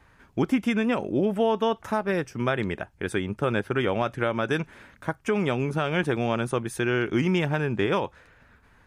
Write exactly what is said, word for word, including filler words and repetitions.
오티티는요, 오버 더 탑의 준말입니다. 그래서 인터넷으로 영화, 드라마 등 각종 영상을 제공하는 서비스를 의미하는데요.